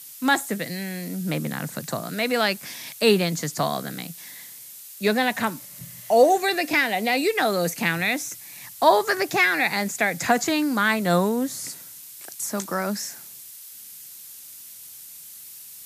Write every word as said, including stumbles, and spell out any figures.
Must have been, maybe not a foot taller. Maybe like eight inches taller than me. You're going to come over the counter. Now, you know those counters. Over the counter and start touching my nose. That's so gross.